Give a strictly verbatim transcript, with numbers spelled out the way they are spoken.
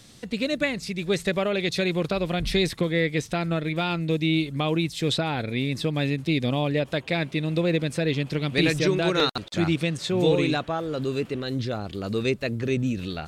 Senti, che ne pensi di queste parole che ci ha riportato Francesco che, che stanno arrivando di Maurizio Sarri? Insomma, hai sentito, no? Gli attaccanti non dovete pensare ai centrocampisti, andate sui difensori. Voi la palla dovete mangiarla, dovete aggredirla.